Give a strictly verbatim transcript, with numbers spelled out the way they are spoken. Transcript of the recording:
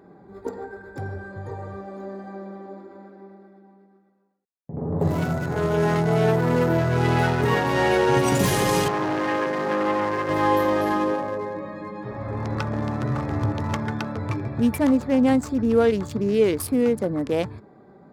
이천이십일 년 십이월 이십이일 수요일 저녁에